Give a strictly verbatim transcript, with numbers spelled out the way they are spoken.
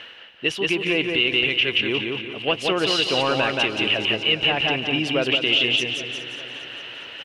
This will give you a big picture view of what sort of storm activity has been impacting these weather stations